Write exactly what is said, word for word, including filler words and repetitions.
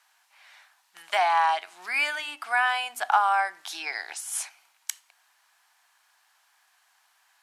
that really grinds our gears.